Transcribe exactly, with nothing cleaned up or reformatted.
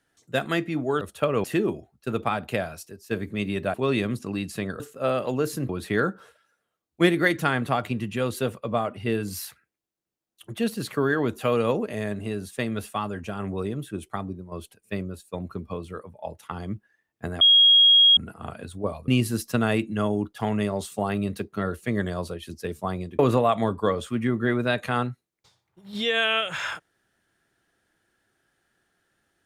That might be worth Toto too to the podcast at Civic Media. Williams, the lead singer, uh, a listen was here. We had a great time talking to Joseph about his just his career with Toto and his famous father, John Williams, who is probably the most famous film composer of all time, and that uh, as well. Sneezes tonight, no toenails flying into, or fingernails, I should say, flying into. It was a lot more gross. Would you agree with that, Con? Yeah.